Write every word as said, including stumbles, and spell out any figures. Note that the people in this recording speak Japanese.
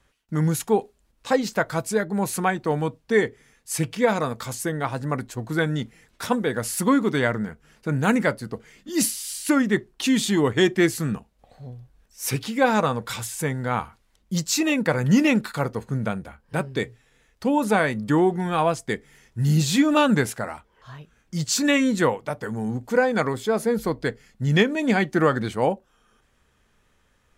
息子大した活躍もすまいと思って関ヶ原の合戦が始まる直前に官兵衛がすごいことやるのよ。それ何かっていうと急いで九州を平定すんの。関ヶ原の合戦がいちねんからにねんかかると踏んだんだ。だって東西両軍合わせてにじゅうまんですから、はい、いちねん以上だってもうウクライナロシア戦争ってにねんめに入ってるわけでしょ。